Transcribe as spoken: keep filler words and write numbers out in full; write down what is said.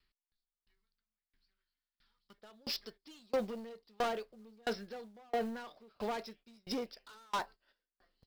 Потому что ты, ебаная тварь, у меня задолбала нахуй, хватит пиздеть, а!